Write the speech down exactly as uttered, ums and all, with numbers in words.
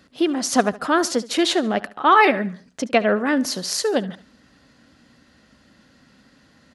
He must have a constitution like iron to get around so soon.